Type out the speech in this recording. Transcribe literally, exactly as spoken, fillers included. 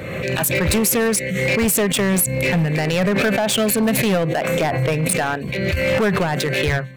as producers, researchers, and the many other professionals in the field that get things done. We're glad you're here.